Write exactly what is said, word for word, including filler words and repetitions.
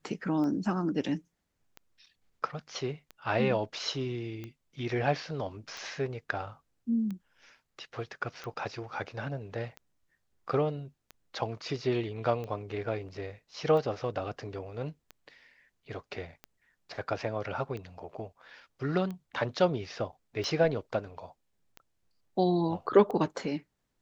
같아. 그런 상황들은. 그렇지. 아예 음, 없이 일을 할 수는 없으니까 음, 디폴트 값으로 가지고 가긴 하는데 그런 정치질 인간관계가 이제 싫어져서 나 같은 경우는 이렇게 작가 생활을 하고 있는 거고 물론 단점이 있어. 내 시간이 없다는 거. 어, 어, 그럴 것 같아.